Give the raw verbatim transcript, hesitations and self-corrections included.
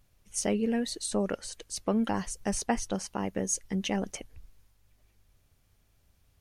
with cellulose, sawdust, spun glass, asbestos fibers and gelatin.